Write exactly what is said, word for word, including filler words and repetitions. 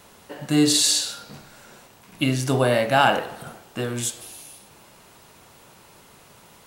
This is the way I got it. There's